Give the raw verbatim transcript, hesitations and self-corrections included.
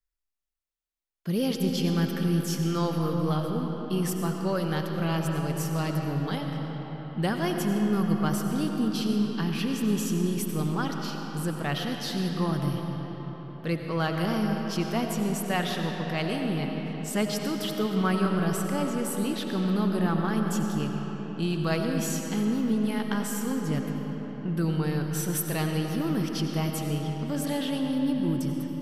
Прежде чем открыть новую главу и спокойно отпраздновать свадьбу Мэг, давайте немного посплетничаем о жизни семейства Марч за прошедшие годы. Предполагаю, читатели старшего поколения сочтут, что в моем рассказе слишком много романтики, и, боюсь, они меня осудят. Думаю, со стороны юных читателей возражений не будет.